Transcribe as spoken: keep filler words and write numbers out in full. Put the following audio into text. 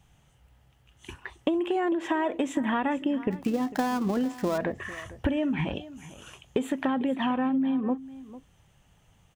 इनके अनुसार इस धारा की कृतियां का मूल स्वर प्रेम है। इस काव्य धारा में मुख्य